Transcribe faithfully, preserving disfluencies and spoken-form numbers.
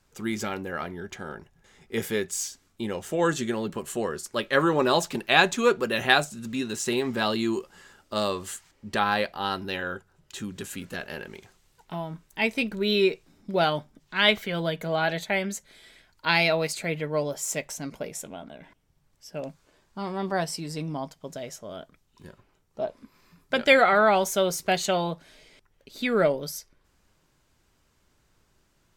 threes on there on your turn. If it's, you know, fours, you can only put fours. Like everyone else can add to it, but it has to be the same value of die on there to defeat that enemy. Um, I think we, well, I feel like a lot of times I always try to roll a six and place them on there. So I don't remember us using multiple dice a lot. Yeah. But, but yeah. There are also special heroes